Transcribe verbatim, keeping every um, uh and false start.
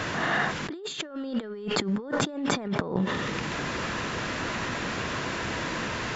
Please show me the way to Bo Tien Temple.